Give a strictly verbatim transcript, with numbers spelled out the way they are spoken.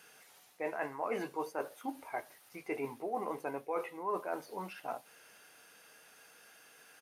Wenn ein Mäusebussard zupackt, sieht er den Boden und seine Beute nur ganz unscharf.